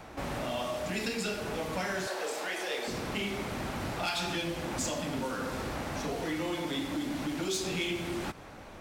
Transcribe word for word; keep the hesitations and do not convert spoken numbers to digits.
Uh, three things that requires is three things: heat, oxygen, something to burn. So what we're doing, we, we reduce the heat,